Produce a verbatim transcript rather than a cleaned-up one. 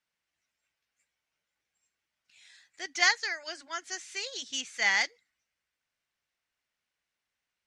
"The desert was once a sea," he said.